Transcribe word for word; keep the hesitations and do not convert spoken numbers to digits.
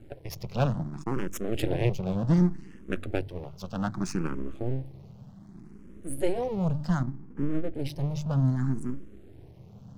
הסתכלנו, נכון? העצמאות שלהם, של היהודים, בתורה. זאת הנכבה שלנו, נכון? זה יום מורכב, אני אוהבת להשתמש במילה הזו.